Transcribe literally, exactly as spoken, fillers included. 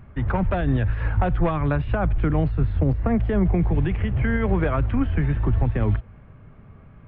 Les campagnes à Thouars, la Chapte lance son cinquième concours d'écriture, ouvert à tous jusqu'au trente et un octobre.